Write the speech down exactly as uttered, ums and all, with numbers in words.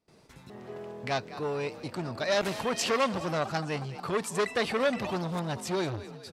学校へ行くのか。いやでもこいつひょろんぽこだわ完全に。こいつ絶対ひょろんぽこの方が強いわ。